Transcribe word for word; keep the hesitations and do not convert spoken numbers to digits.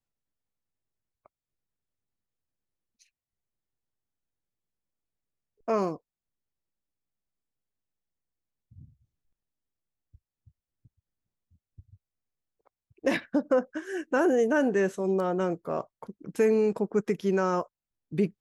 うん。なんで、なんでそんななんかこ全国的なビッ